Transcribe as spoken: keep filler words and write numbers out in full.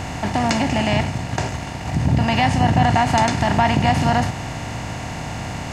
परतवून घेतलेले आहेत. तुम्ही गॅसवर करत असाल तर बारीक गॅसवरच